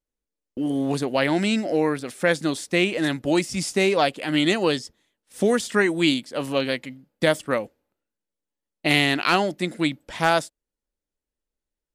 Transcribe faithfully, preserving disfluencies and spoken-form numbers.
was it Wyoming or was it Fresno State and then Boise State? Like, I mean, it was four straight weeks of like, like a death row. And I don't think we passed